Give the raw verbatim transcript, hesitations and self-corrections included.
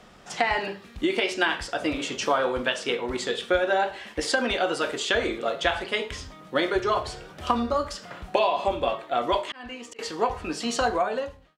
ten U K snacks I think you should try or investigate or research further. There's so many others I could show you, like Jaffa Cakes, Rainbow Drops, Humbugs, Bar Humbug, uh, rock candy, sticks of rock from the seaside where I live.